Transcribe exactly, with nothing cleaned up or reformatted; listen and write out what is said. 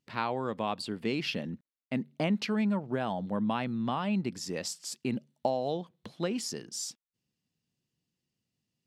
power of observation, and entering a realm where my mind exists in all places.